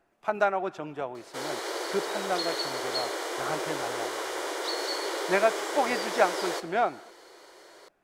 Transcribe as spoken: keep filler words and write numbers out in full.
판단하고 정죄하고 있으면 그 판단과 정죄가 나한테 날라옵니다. 내가 축복해 주지 않고 있으면